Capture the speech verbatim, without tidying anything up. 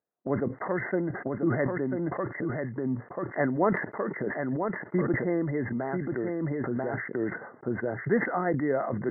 was a person was who had been purchased, who had been purchased, and once purchased, and once he became his master, he became his master's possession. This idea of the